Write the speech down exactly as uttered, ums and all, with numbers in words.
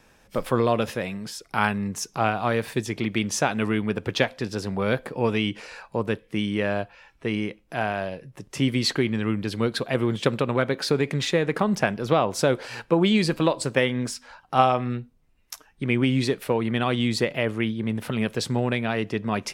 but for a lot of things. And uh, I have physically been sat in a room where the projector doesn't work, or the or the the uh, the uh, the T V screen in the room doesn't work, so everyone's jumped on a WebEx so they can share the content as well. So, but we use it for lots of things. Um, you mean we use it for? You mean I use it every? You mean, funnily enough, this morning I did my